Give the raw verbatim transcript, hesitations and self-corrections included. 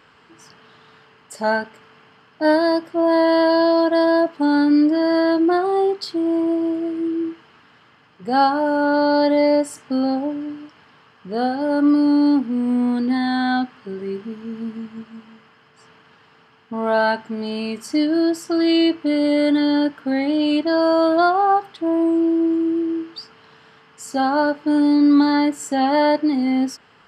Tuck a cloud up under my chin. Goddess blow the moon out, please. Rock me to sleep in a cradle of dreams. Soften my sadness